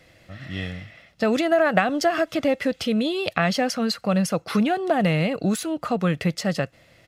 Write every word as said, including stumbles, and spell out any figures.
예. 자, 우리나라 남자 하키 대표팀이 아시아 선수권에서 구 년 만에 우승컵을 되찾았.